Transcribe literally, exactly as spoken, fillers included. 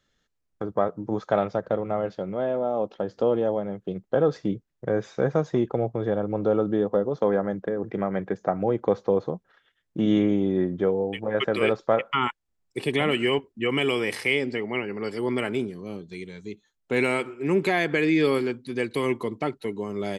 Pues va- buscarán sacar una versión nueva, otra historia, bueno, en fin. Pero sí, es, es así como funciona el mundo de los videojuegos. Obviamente, últimamente está muy costoso y yo voy a ser Esto de es- los... pa- ah, es que claro, ¿Cómo? yo, yo me lo dejé, entre, bueno, yo me lo dejé cuando era niño, claro, te quiero decir. Pero nunca he perdido del, del todo el contacto con la